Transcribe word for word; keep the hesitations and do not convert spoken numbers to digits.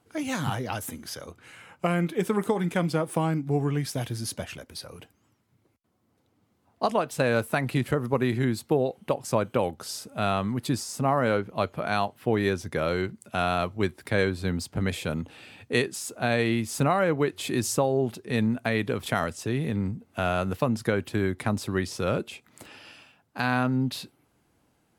Uh, yeah, I, I think so. And if the recording comes out fine, we'll release that as a special episode. I'd like to say a thank you to everybody who's bought Dockside Dogs, um, which is a scenario I put out four years ago uh, with Chaosium's permission. It's a scenario which is sold in aid of charity. In uh, the funds go to cancer research. And